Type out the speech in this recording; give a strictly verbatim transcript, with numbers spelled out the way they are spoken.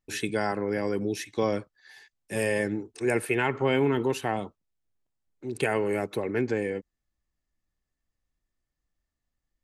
música, rodeado de músicos. Eh, y al final, pues es una cosa que hago yo actualmente.